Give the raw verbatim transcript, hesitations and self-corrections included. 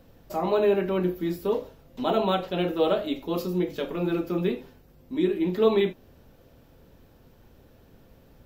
సామాన్యమైనటువంటి ఫీజుతో మన mart connect ద్వారా ఈ కోర్సెస్ మీకు చెప్పడం జరుగుతుంది. మీరు ఇంట్లో మీ